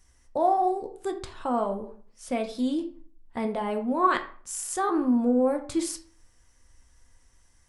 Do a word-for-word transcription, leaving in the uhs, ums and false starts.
all the tow, said he, and I want some more to spare.